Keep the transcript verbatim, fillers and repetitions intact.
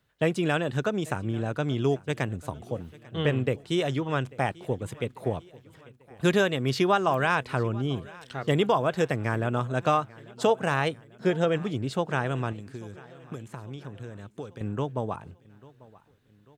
แล้วจริงๆแล้วเนี่ยเธอก็มีสามีแล้วก็มีลูกด้วยกันถึงสองคนเป็นเด็กที่อายุประมาณแปดขวบกับสิบเอ็ดขวบคือเธอเนี่ยมีชื่อว่าลอร่าทาโรนีอย่างที่บอกว่าเธอแต่งงานแล้วเนาะแล้วก็โชคร้ายคือเธอเป็นผู้หญิงที่โชคร้ายประมาณนึงคือเหมือนสามีของเธอเนี่ยป่วยเป็นโรคเบาหวาน